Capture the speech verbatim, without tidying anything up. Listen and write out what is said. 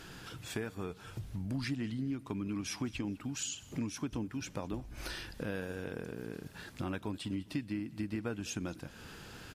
faire euh, bouger les lignes comme nous le souhaitions tous, nous souhaitons tous, pardon, euh, dans la continuité des, des débats de ce matin.